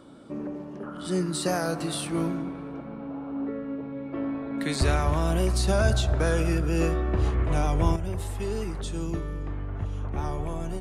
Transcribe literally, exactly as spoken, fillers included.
inside this room, 'cause I wanna touch you, baby, and I wanna feel you too. I wanna